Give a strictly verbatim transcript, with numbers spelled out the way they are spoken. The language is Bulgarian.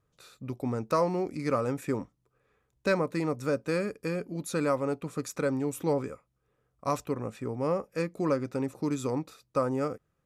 документално-игрален филм. Темата и на двете е оцеляването в екстремни условия. Автор на филма е колегата ни в Хоризонт, Таня